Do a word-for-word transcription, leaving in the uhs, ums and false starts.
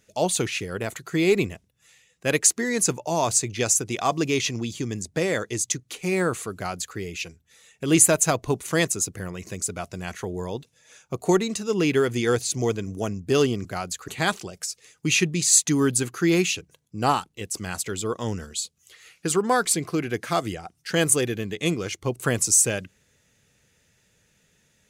also shared after creating it. That experience of awe suggests that the obligation we humans bear is to care for God's creation. At least that's how Pope Francis apparently thinks about the natural world. According to the leader of the Earth's more than one billion God's Catholics, we should be stewards of creation, not its masters or owners. His remarks included a caveat. Translated into English, Pope Francis said,